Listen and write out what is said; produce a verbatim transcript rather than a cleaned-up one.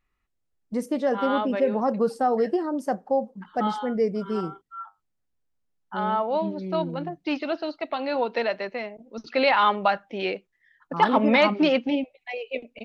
जिसके चलते वो हाँ भाई, टीचर बहुत उसके गुस्सा हो गई थी, हम सबको हाँ, पनिशमेंट दे दी थी। हाँ, हाँ, वो उस तो हम्म। मतलब टीचरों से उसके पंगे होते रहते थे, उसके लिए आम बात थी ये। अच्छा, हाँ लेकिन हमें हम। इतनी इतनी हिम्मत नहीं,